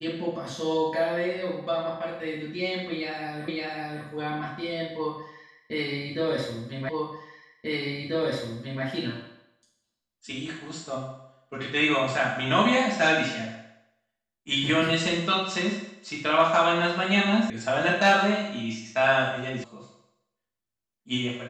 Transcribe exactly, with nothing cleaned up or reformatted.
tiempo pasó, cada vez ocupaba más parte de tu tiempo y ya, ya jugabas más tiempo eh, y todo eso, me imagino, eh, y todo eso, me imagino. Sí, justo. Porque te digo, o sea, mi novia estaba viciada. Y yo en ese entonces sí trabajaba en las mañanas, regresaba en la tarde y si estaba ella hijos. Y